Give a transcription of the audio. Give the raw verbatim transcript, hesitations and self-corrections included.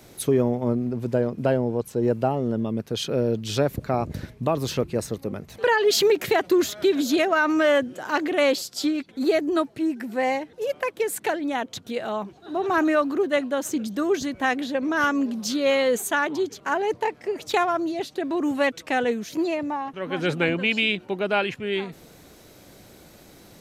Cują, wydają, dają owoce jadalne, mamy też drzewka, bardzo szeroki asortyment. Braliśmy kwiatuszki, wzięłam agreścik, jedną pigwę i takie skalniaczki, o. Bo mamy ogródek dosyć duży, także mam gdzie sadzić, ale tak chciałam jeszcze boróweczkę, ale już nie ma. Trochę ze znajomymi pogadaliśmy.